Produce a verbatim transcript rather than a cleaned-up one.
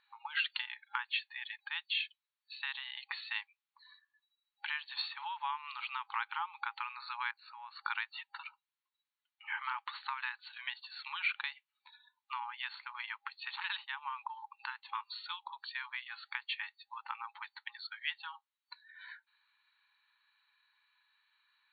мышки а четыре Tech серии икс семь. Прежде всего вам нужна программа, которая называется Oscar Editor. Она поставляется вместе с мышкой, но если вы ее потеряли, я могу дать вам ссылку, где вы ее скачаете. Вот она будет внизу видео.